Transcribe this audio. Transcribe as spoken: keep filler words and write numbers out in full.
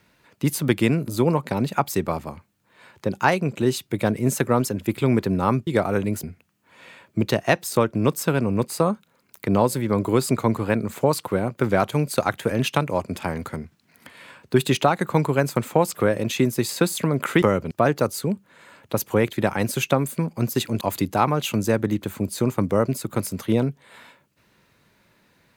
die zu Beginn so noch gar nicht absehbar war. Denn eigentlich begann Instagrams Entwicklung mit dem Namen Biga allerdings. Mit der App sollten Nutzerinnen und Nutzer, genauso wie beim größten Konkurrenten Foursquare, Bewertungen zu aktuellen Standorten teilen können. Durch die starke Konkurrenz von Foursquare entschieden sich Systrom und Creek bald dazu, das Projekt wieder einzustampfen und sich auf die damals schon sehr beliebte Funktion von Bourbon zu konzentrieren,